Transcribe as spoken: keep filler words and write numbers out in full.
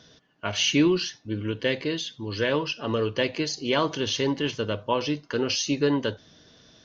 Arxius, biblioteques, museus, hemeroteques i altres centres de depòsit que no siguen de